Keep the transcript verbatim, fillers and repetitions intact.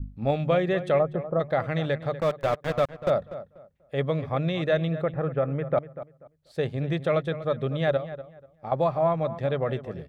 ମୁମ୍ବାଇରେ ଚଳଚ୍ଚିତ୍ର କାହାଣୀ ଲେଖକ ଜାଭେଦ୍ ଅଖ୍ତର୍ ଏବଂ ହନି ଇରାନୀଙ୍କ ଠାରୁ ଜନ୍ମିତ ସେ ହିନ୍ଦୀ ଚଳଚ୍ଚିତ୍ର ଦୁନିଆର ଆବହାୱା ମଧ୍ୟରେ ବଢ଼ିଥିଲେ ।